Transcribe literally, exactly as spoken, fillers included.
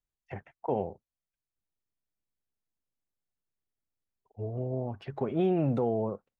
いや、結構、おー、結構インド